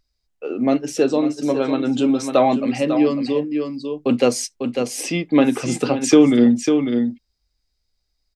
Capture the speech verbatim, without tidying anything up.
man ist ja sonst ist immer, ja wenn man im Gym ist, dauernd am Handy und so. Handy und so. Und das, und das zieht meine Konzentration irgendwie.